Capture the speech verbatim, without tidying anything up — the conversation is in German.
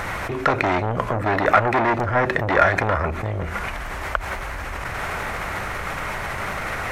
dagegen und will die Angelegenheit in die eigene Hand nehmen.